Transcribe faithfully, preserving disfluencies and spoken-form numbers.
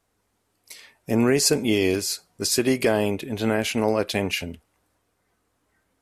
In recent years, the city gained international attention.